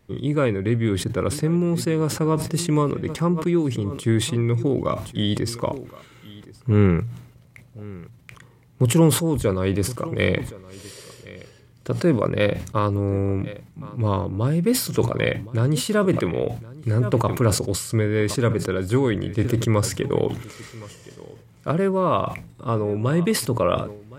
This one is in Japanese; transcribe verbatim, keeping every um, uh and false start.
以外のレビューをしてたら専門性が下がってしまうので、キャンプ用品中心の方がいいですか？うん。もちろんそうじゃないですかね。例えばね、あのー、まあマイベストとかね、何調べてもなんとかプラスおすすめで調べたら上位に出てきますけど、あれはあのマイベストから